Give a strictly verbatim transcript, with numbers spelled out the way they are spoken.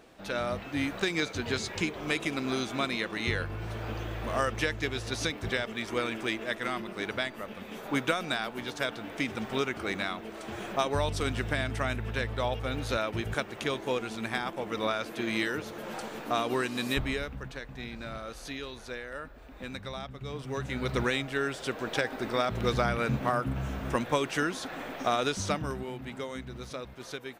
Uh, the thing is to just keep making them lose money every year. Our objective is to sink the Japanese whaling fleet economically, to bankrupt them. We've done that. We just have to defeat them politically now. Uh, we're also in Japan trying to protect dolphins. Uh, we've cut the kill quotas in half over the last two years. Uh, we're in Namibia protecting uh, seals there. In the Galapagos, working with the rangers to protect the Galapagos Island Park from poachers. Uh, this summer we'll be going to the South Pacific